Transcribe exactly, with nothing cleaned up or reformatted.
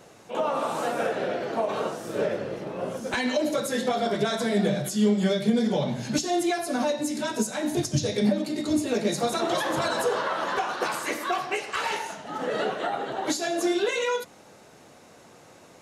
Ein unverzichtbarer Begleiter in der Erziehung Ihrer Kinder geworden. Bestellen Sie jetzt und erhalten Sie gratis ein Fixbesteck im Hello Kitty Kunstledercase. Versand kostenfrei dazu. Doch das ist noch nicht alles! Bestellen Sie Leo